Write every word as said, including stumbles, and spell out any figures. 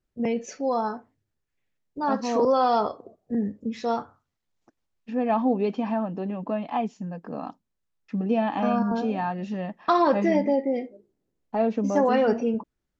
没错。那除然后了，嗯，你说，说，然后五月天还有很多那种关于爱情的歌，什么恋爱 I N G 呃，啊，就是哦，对还有什么对对，还有什这些么就是我有听过。